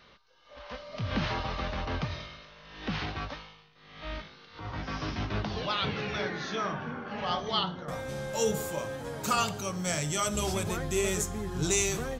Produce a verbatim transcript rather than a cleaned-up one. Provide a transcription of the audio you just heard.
Ofa, Conquer Man, y'all know what it is. Live